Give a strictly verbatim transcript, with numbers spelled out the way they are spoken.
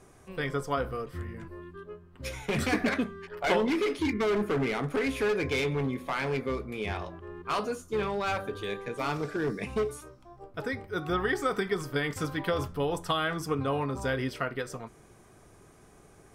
Thanks, that's why I voted for you. I mean, you can keep voting for me. I'm pretty sure the game when you finally vote me out, I'll just, you know, laugh at you, because I'm a crewmate. I think, the reason I think it's Vinks is because both times when no one is dead, he's trying to get someone.